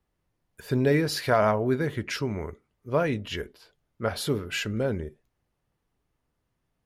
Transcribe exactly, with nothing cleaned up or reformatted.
Tenna-as keṛheɣ widak yettcummun, dɣa yeǧǧa-tt, meḥsub cemma-nni.